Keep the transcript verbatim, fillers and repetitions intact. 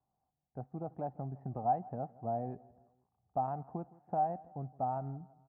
dass du das gleich noch ein bisschen bereicherst, weil Bahn Kurzzeit und Bahn